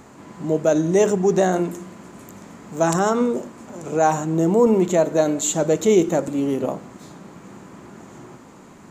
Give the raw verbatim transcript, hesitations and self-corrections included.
مبلغ بودند و هم راهنمون میکردند شبکه تبلیغی را.